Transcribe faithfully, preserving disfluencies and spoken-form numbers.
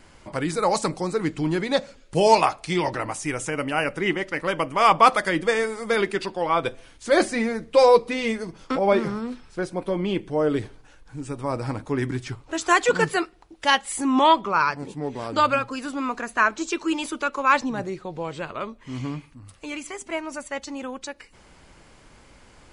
Parizera osam konzervi tunjevine, pola kilograma sira, sedam jaja, tri vekne hleba, dva bataka i dve velike čokolade. Sve si to ti, ovaj, mm-hmm. sve smo to mi pojeli za dva dana, Kolibriću. Pa šta ću kad sam... Kad smo gladni. Kad smo gladni. Dobro, ako izuzmemo krastavčiće koji nisu tako važni, mada ih obožavam. Mm-hmm. Je li sve spremno za svečani ručak?